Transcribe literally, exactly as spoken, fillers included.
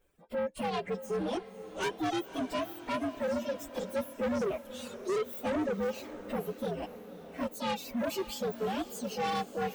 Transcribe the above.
Półtora godziny, a teraz ten czas spadł poniżej czterdziestu minut, więc są również pozytywy. Chociaż muszę przyznać, że